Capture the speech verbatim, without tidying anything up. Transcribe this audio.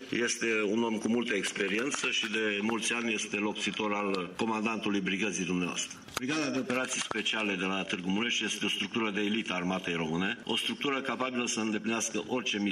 Este un om cu multă experiență și de mulți ani este locțitor al comandantului brigăzii dumneavoastră. Brigada de operații speciale de la Târgu Mureș este o structură de elită a armatei române, o structură capabilă să îndeplinească orice misiune